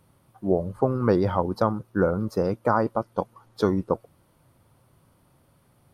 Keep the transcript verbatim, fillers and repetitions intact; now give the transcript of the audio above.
黃蜂尾後針，兩者皆不毒，最毒